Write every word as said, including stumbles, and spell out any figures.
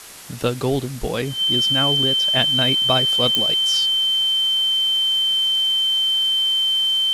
The Golden Boy is now lit at night by floodlights.